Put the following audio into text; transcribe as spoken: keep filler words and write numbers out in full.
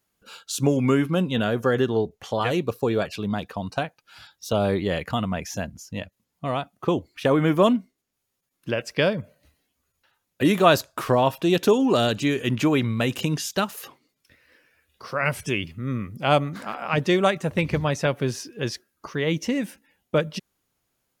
small movement, you know, very little play yep. before you actually make contact. So, yeah, it kind of makes sense. Yeah. All right, cool. Shall we move on? Let's go. Are you guys crafty at all? Uh, do you enjoy making stuff? Crafty. Hmm. Um, I do like to think of myself as, as creative, but